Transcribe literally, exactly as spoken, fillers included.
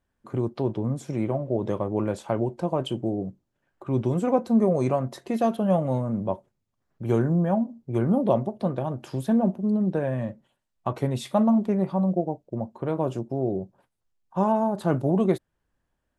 그리고 또 논술 이런 거 내가 원래 잘 못해가지고, 그리고 논술 같은 경우 이런 특기자 전형은 막 열 명? 열 명도 안 뽑던데 한 두세 명 뽑는데, 아, 괜히 시간 낭비하는 것 같고 막 그래가지고, 아, 잘 모르겠어.